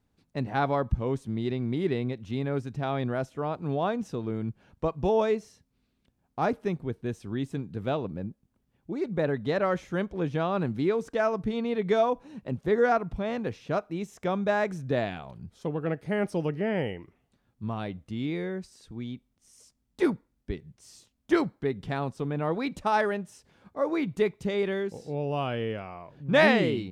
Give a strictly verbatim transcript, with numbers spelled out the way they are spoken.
and have our post-meeting meeting at Gino's Italian Restaurant and Wine Saloon. But boys, I think with this recent development, we had better get our shrimp Lejeune and veal scallopini to go and figure out a plan to shut these scumbags down. So we're going to cancel the game. My dear, sweet, stupid, stupid councilman, are we tyrants? Are we dictators? Well, I, uh... Nay!